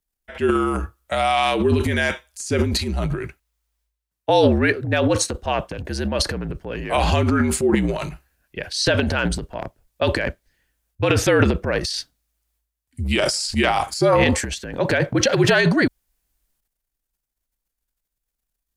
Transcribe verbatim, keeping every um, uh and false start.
Uh, we're looking at seventeen hundred. Oh, re- now what's the pop then? Because it must come into play here. one hundred forty-one. Yeah, seven times the pop. Okay, but a third of the price. Yes. Yeah. So interesting. Okay, which which I agree.